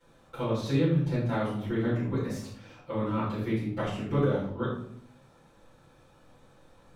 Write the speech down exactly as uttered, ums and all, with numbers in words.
Colosseum, ten thousand three hundred witnessed Owen Hart defeating Bastion Booger.